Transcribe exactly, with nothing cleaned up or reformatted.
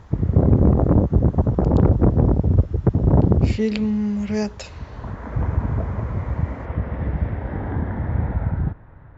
фильм рэд